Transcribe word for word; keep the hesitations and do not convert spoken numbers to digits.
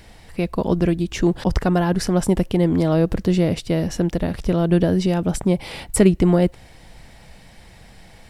jako od rodičů, od kamarádů jsem vlastně taky neměla, jo, protože ještě jsem teda chtěla dodat, že já vlastně celý ty moje